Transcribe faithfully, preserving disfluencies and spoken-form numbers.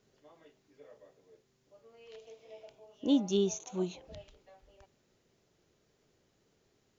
и действуй